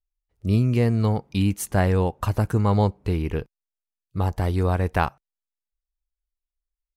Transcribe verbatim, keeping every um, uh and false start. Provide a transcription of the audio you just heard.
人間の言い伝えを固く守っている。また言われた。